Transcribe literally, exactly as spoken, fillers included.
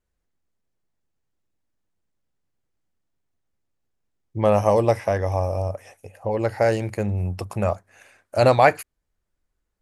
ما انا هقول لك حاجه ه... يعني هقول لك حاجه يمكن تقنعك. انا معاك.